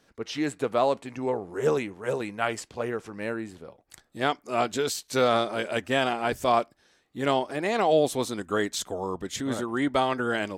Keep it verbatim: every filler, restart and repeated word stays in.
but she has developed into a really, really nice player for Marysville. Yeah, uh, just, uh, again, I thought, you know, and Anna Oles wasn't a great scorer, but she was right. a rebounder and a